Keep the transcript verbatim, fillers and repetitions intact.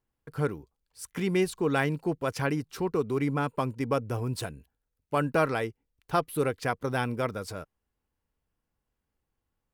ट्र्याकहरू स्क्रिमेजको लाइनको पछाडि छोटो दुरीमा पङ्क्तिबद्ध हुन्छन्, पन्टरलाई थप सुरक्षा प्रदान गर्दछ।